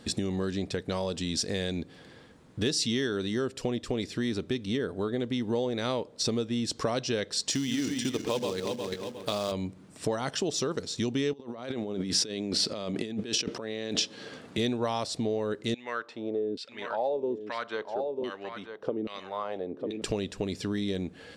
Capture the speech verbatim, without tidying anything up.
these new emerging technologies. And this year, the year of twenty twenty-three, is a big year. We're going to be rolling out some of these projects to you, to the public, um, for actual service. You'll be able to ride in one of these things um, in Bishop Ranch, in Rossmore, in Martinez. I mean, all of those projects, all are, of those are, will be coming online in twenty twenty-three. And